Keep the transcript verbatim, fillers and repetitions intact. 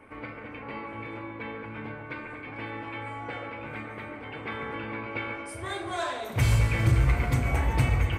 Spring break!